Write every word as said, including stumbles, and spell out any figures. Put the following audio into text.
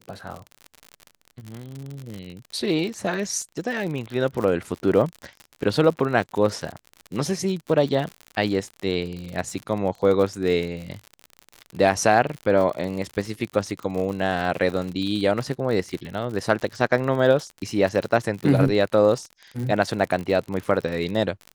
pasado. Mm, sí, sabes, yo también me inclino por lo del futuro, pero solo por una cosa. No sé si por allá hay este, así como juegos de, de azar, pero en específico así como una redondilla, o no sé cómo decirle, ¿no? De salta que sacan números y si acertaste en tu Ujú, ardilla todos, ujú. ganas una cantidad muy fuerte de dinero.